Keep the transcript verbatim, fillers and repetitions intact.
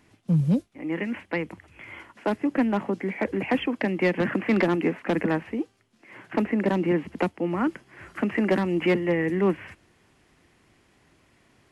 يعني غير نص طيبه صافي. وكناخذ الحشو كندير خمسين غرام ديال السكر كلاصي، خمسين غرام ديال الزبده بوماد، خمسين غرام ديال اللوز